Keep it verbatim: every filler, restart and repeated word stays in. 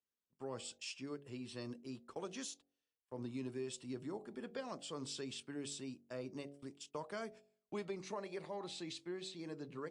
Bryce Stewart. He's an ecologist from the University of York. A bit of balance on Seaspiracy, a Netflix doco. We've been trying to get hold of Seaspiracy into the direct